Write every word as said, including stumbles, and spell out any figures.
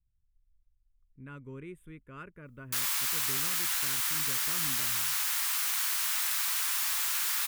ਨਾਗੋਰੀ ਸਵੀਕਾਰ ਕਰਦਾ ਹੈ ਅਤੇ ਦੋਵਾਂ ਵਿਚਕਾਰ ਸਮਝੌਤਾ ਹੁੰਦਾ ਹੈ।